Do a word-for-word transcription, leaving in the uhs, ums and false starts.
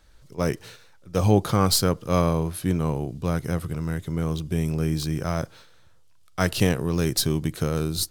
Like the whole concept of, you know, black African American males being lazy, I I can't relate to, because